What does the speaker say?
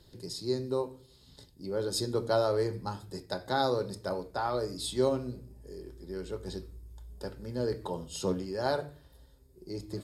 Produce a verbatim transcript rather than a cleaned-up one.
Creciendo y vaya siendo cada vez más destacado en esta octava edición, eh, creo yo que se termina de consolidar este